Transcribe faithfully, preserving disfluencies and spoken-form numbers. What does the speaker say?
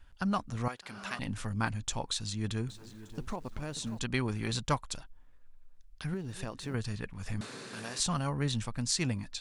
I'm not the right companion for a man who talks as you do. The proper person to be with you is a doctor. I really felt irritated with him, and I saw no reason for concealing it.